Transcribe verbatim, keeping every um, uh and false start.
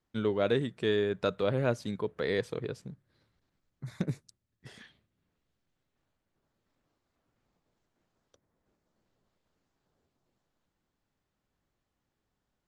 en lugares y que tatuajes a cinco pesos y así.